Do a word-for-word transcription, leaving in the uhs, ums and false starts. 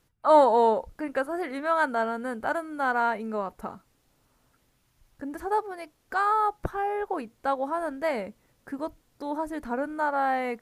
어, 어. 그러니까 사실 유명한 나라는 다른 나라인 것 같아. 근데 찾아보니까 팔고 있다고 하는데 그것도 사실 다른 나라의